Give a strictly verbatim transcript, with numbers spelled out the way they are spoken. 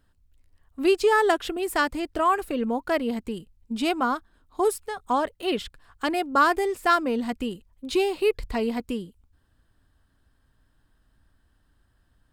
વિજયાલક્ષ્મી સાથે ત્રણ ફિલ્મો કરી હતી, જેમાં 'હુસ્ન ઔર ઇશ્ક' અને 'બાદલ' સામેલ હતી, જે હિટ થઈ હતી.